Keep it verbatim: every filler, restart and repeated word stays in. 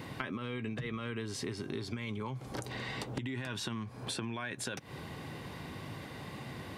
Night mode and day mode is, is, is manual. You do have some, some lights up